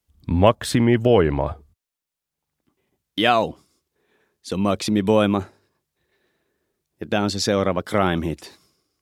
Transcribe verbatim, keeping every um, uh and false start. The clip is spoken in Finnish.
Maksimivoima. Jau, se on maksimivoima. Ja tää on se seuraava crime hit.